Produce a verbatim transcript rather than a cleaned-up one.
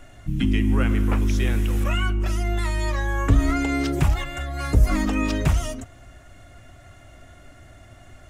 D J Remy produciendo.